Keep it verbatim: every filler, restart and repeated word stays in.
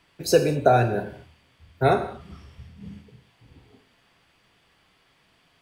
sa bintana. Ha?